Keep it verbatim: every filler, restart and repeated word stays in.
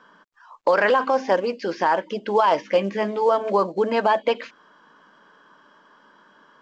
Horrelako zerbitzu zaharkitua eskaintzen duen webgune batek